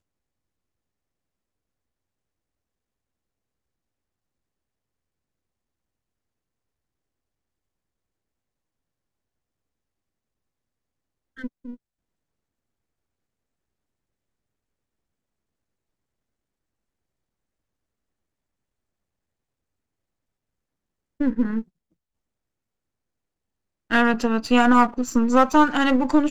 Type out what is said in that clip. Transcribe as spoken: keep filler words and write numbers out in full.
Hı hı. Evet, evet, yani haklısın. Zaten hani bu konuş